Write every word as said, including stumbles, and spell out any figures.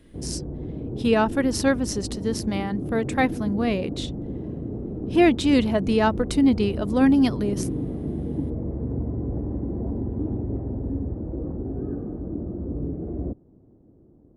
He offered his services to this man for a trifling wage. Here Jude had the opportunity of learning at least